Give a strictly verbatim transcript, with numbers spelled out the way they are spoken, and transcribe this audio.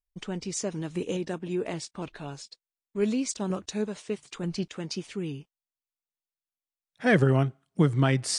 twenty-seven of the A W S podcast, released on October fifth, twenty twenty-three. Hey everyone, we've made